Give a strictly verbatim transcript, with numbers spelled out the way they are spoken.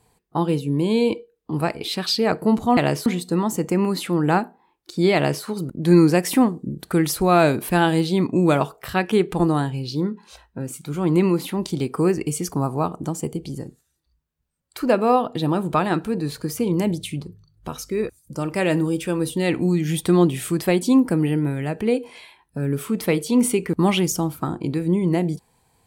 En résumé, on va chercher à comprendre à la source justement cette émotion-là qui est à la source de nos actions, que le soit faire un régime ou alors craquer pendant un régime, euh, c'est toujours une émotion qui les cause et c'est ce qu'on va voir dans cet épisode. Tout d'abord, j'aimerais vous parler un peu de ce que c'est une habitude, parce que dans le cas de la nourriture émotionnelle ou justement du food fighting, comme j'aime l'appeler, euh, le food fighting, c'est que manger sans faim est devenu une habitude.